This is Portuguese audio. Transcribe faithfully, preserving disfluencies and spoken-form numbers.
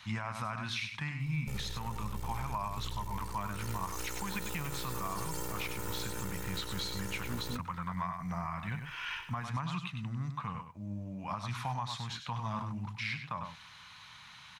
E as áreas de T I estão andando correlatas com agora com a área de marketing, coisa que antes andava. Acho que você também tem esse conhecimento, já que você trabalha na, na área, mas mais do que nunca o, as informações se tornaram ouro digital.